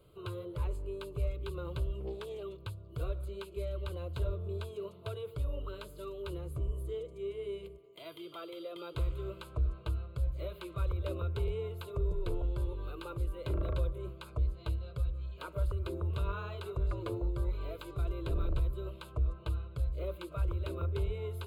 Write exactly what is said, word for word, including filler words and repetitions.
My last girl be my homie, yo. Dirty girl wanna chop me, yo. But a few months down when I sing say, yeah. Everybody let my get you. Everybody let my bass you. My mommy say in the body. I'm pressing you my do. Everybody let my get you. Everybody let my bass